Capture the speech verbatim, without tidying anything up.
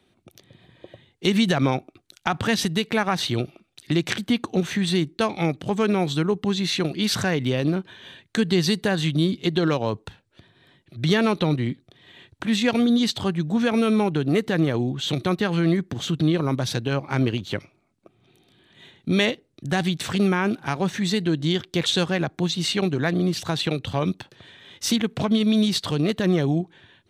Évidemment, après ces déclarations, les critiques ont fusé tant en provenance de l'opposition israélienne que des États-Unis et de l'Europe. Bien entendu, plusieurs ministres du gouvernement de Netanyahou sont intervenus pour soutenir l'ambassadeur américain. Mais David Friedman a refusé de dire quelle serait la position de l'administration Trump si le Premier ministre Netanyahou